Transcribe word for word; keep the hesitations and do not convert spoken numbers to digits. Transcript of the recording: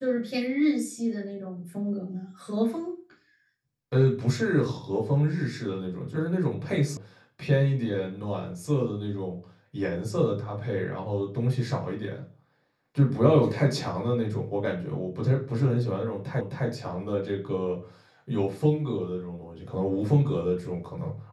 就是偏日系的那种风格吗？和风？呃，不是和风日式的那种，就是那种配色偏一点暖色的那种颜色的搭配，然后东西少一点，就不要有太强的那种。我感觉我不太不是很喜欢那种太太强的这个有风格的这种东西，可能无风格的这种可能。